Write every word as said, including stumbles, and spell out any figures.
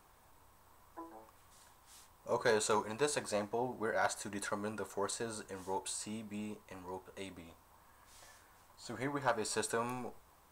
Okay, so in this example, we're asked to determine the forces in rope C B and rope A B. So here we have a system